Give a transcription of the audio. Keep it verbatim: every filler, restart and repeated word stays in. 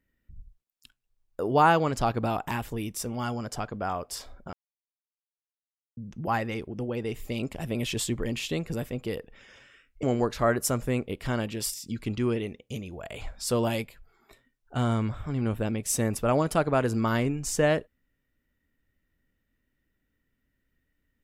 why I want to talk about athletes and why I want to talk about uh, why they, the way they think, I think it's just super interesting, because I think it, when one works hard at something, it kind of just, you can do it in any way. So like, um, I don't even know if that makes sense, but I want to talk about his mindset.